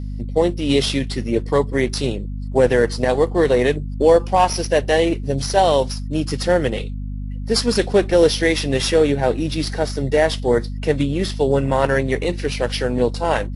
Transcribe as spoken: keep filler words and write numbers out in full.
and point the issue to the appropriate team, whether it's network related or a process that they themselves need to terminate. This was a quick illustration to show you how E G's custom dashboards can be useful when monitoring your infrastructure in real time.